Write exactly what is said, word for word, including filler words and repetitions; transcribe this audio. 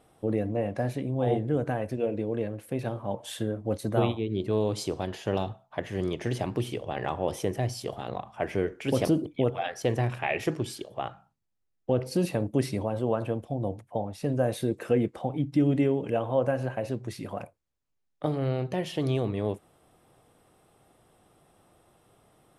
榴莲类，但是因为哦，热带这个榴莲非常好吃，我知所以道。你就喜欢吃了，还是你之前不喜欢，然后现在喜欢了，还是之我前不之我喜欢，现在还是不喜欢？我之前不喜欢，是完全碰都不碰，现在是可以碰一丢丢，然后但是还是不喜欢。嗯，但是你有没有